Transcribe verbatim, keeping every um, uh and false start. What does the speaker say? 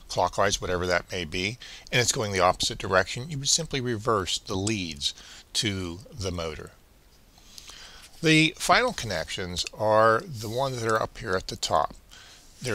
clockwise, whatever that may be, and it's going the opposite direction, you would simply reverse the leads to the motor. The final connections are the ones that are up here at the top.